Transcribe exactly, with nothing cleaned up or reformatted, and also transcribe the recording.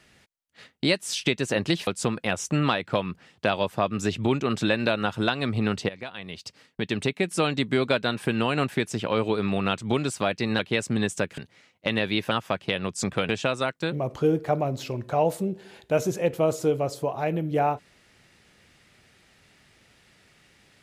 Jetzt steht es endlich zum ersten Mai kommen. Darauf haben sich Bund und Länder nach langem Hin und Her geeinigt. Mit dem Ticket sollen die Bürger dann für neunundvierzig Euro im Monat bundesweit den Verkehrsminister N R W-Fahrverkehr nutzen können. Fischer sagte, im April kann man es schon kaufen. Das ist etwas, was vor einem Jahr